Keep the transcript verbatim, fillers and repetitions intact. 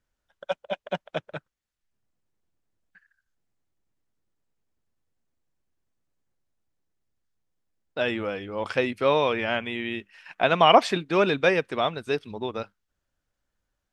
ايوه ايوه، هو خايف اه يعني. انا ما اعرفش الدول الباقيه بتبقى عامله ازاي في الموضوع ده.